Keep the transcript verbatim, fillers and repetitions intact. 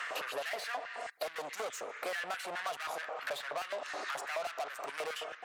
Los de la ESO, el veintiocho, que era el máximo más bajo reservado hasta ahora para los primeros